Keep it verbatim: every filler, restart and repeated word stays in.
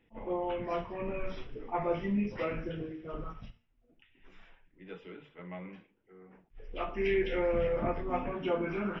Macron, aber die nicht ganz Amerikaner. Wie das so ist, wenn man. Äh, also Macron Job ist